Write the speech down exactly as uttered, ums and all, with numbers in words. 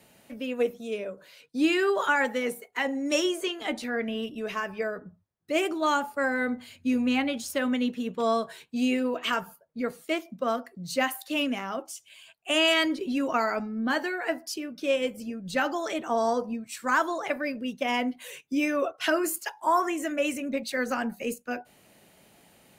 to be with you. You are this amazing attorney. You have your big law firm. You manage so many people. You have your fifth book just came out, and you are a mother of two kids. You juggle it all. You travel every weekend. You post all these amazing pictures on Facebook.